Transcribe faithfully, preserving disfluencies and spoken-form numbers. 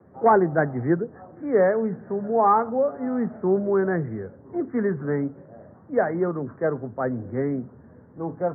qualidade de vida, que é o insumo água e o insumo energia. Infelizmente, e aí eu não quero culpar ninguém, não quero